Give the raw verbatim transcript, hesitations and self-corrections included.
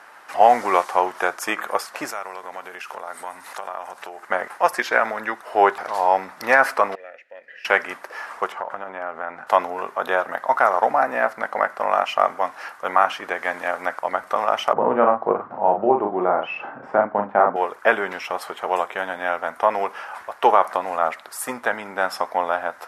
A hangulat, ha úgy tetszik, az kizárólag a magyar iskolákban található meg. Azt is elmondjuk, hogy a nyelvtanulásban segít, hogyha anyanyelven tanul a gyermek, akár a román nyelvnek a megtanulásában, vagy más idegen nyelvnek a megtanulásában. Ugyanakkor a boldogulás szempontjából előnyös az, hogyha valaki anyanyelven tanul, a továbbtanulást szinte minden szakon lehet